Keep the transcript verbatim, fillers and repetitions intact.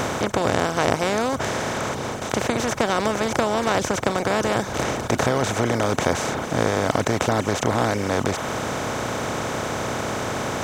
bor jeg, har jeg have? De fysiske rammer, hvilke overvejelser skal man gøre der? Det kræver selvfølgelig noget plads, øh, og det er klart, hvis du har en... Øh, hvis